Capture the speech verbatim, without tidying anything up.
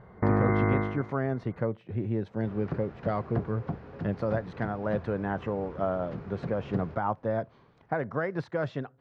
to coach against your friends. He coached. He, he is friends with Coach Kyle Cooper, and so that just kind of led to a natural uh, discussion about that. Had a great discussion